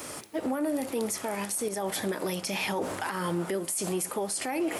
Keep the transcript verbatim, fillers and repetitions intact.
One of the things for us is ultimately to help um, build Sydney's core strength.